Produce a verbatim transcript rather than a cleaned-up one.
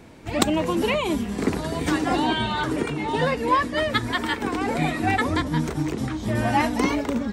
¿Pero no encontré? ¿Qué es lo que